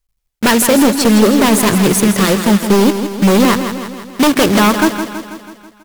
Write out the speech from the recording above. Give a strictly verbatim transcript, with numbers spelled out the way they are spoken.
Bạn sẽ được chiêm ngưỡng đa dạng hệ sinh thái phong phú, mới lạ. Bên cạnh đó, các